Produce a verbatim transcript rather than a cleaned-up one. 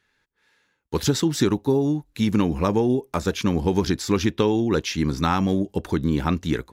Potřesou si rukou, kývnou hlavou a začnou hovořit složitou, leč jim známou obchodní hantýrkou.